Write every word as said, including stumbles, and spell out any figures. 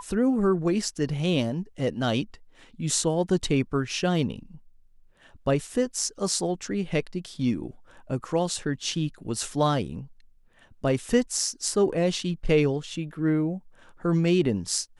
Through her wasted hand at night you saw the taper shining. By fits a sultry hectic hue across her cheek was flying. By fits so ashy pale she grew, her maidens